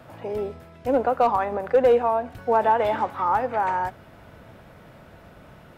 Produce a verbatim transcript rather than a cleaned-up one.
Thì nếu mình có cơ hội thì mình cứ đi thôi, qua đó để học hỏi và